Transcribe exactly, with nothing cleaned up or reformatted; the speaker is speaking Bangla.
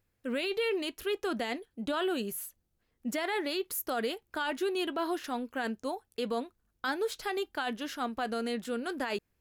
রেইডের নেতৃত্ব দেন ডলোইস, যারা রেইড স্তরে কার্যনির্বাহ সংক্রান্ত এবং আনুষ্ঠানিক কার্য সম্পাদনের জন্য দায়ী।